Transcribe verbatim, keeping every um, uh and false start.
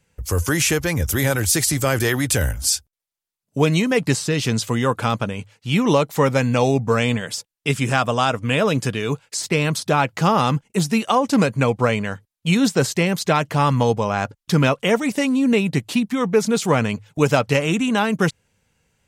for free shipping and three sixty-five day returns. When you make decisions for your company, you look for the no-brainers. If you have a lot of mailing to do, Stamps dot com is the ultimate no-brainer. Use the Stamps dot com mobile app to mail everything you need to keep your business running with up to eighty-nine percent